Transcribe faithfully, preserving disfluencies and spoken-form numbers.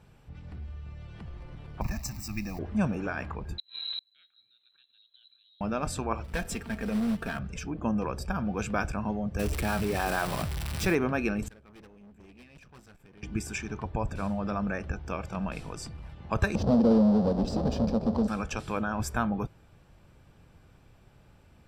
Tetszett ez a videó? Nyomj egy lájkot! Oldala, szóval, ha tetszik neked a munkám, és úgy gondolod, támogass bátran havonta egy kávé árával. Cserébe megjelenítek a videóim végén, és hozzáférést biztosítok a Patreon oldalam rejtett tartalmaihoz. Ha te is megrajongó vagy, és szívesen csatlakoznál a csatornához, támogat